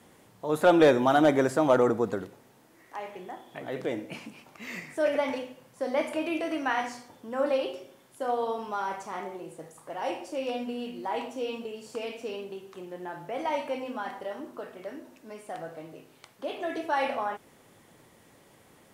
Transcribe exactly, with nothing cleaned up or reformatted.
అవసరం లేదు, మనమే గెలుస్తాం, వాడు ఓడిపోతాడు. అయిపోయిందా? అయిపోయింది. సో ఇదండి. So let's get in to the match. No late. So మా ఛానల్ని సబ్స్క్రైబ్ చేయండి, లైక్ చేయండి, షేర్ చేయండి, కింద బెల్ ఐకన్ని మాత్రం కొట్టడం మిస్ అవ్వకండి. Get notified on